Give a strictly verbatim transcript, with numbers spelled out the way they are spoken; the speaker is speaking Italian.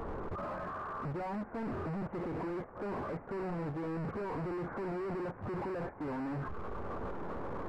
Johnson dice che questo è solo un esempio delle follie della speculazione.